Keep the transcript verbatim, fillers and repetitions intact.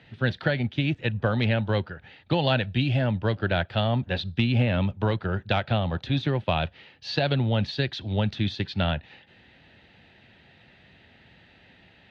Friends Craig and Keith at Birmingham Broker. Go online at b ham broker dot com. That's b ham broker dot com or two oh five, seven one six, one two six nine.